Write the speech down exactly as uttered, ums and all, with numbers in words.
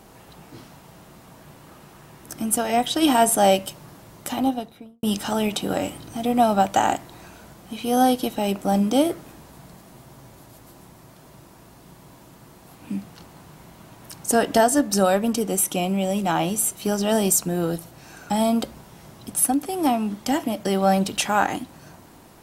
And so it actually has like kind of a creamy color to it. I don't know about that. I feel like if I blend it, hmm. so it does absorb into the skin really nice, feels really smooth, and it's something I'm definitely willing to try.